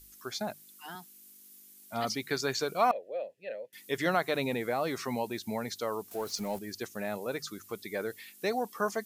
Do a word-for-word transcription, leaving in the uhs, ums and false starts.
percent. Wow. Uh, because they said, oh, well, you know, if you're not getting any value from all these Morningstar reports and all these different analytics we've put together, they were perfect